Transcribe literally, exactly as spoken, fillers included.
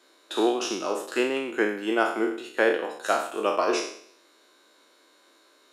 Lauftraining können je nach Möglichkeit auch Kraft- oder Ballsportarten